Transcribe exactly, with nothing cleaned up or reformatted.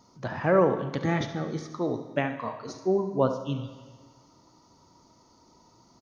The Harrow International School, Bangkok School was in.